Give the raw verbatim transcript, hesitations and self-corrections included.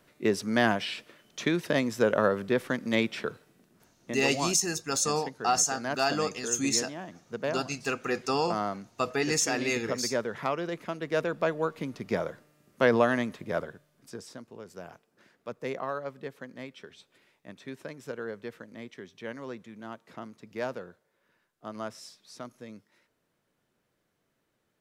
is mesh two things that are of different nature. De allí se desplazó a San Galo en Suiza, donde interpretó um, Papeles Alegres. Come together. How do they come together? By working together, by learning together. It's as simple as that. But they are of different natures. And two things that are of different natures generally do not come together unless something